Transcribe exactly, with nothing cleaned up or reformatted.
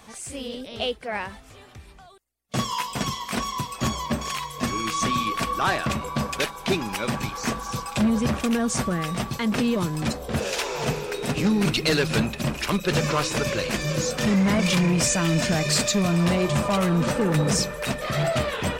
C. Acra. C. Lion, the king of beasts. Music from elsewhere and beyond. Huge elephant trumpet across the plains. Imaginary soundtracks to unmade foreign films.